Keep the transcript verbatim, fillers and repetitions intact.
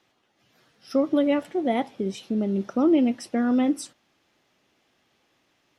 Shortly after that, his human cloning experiments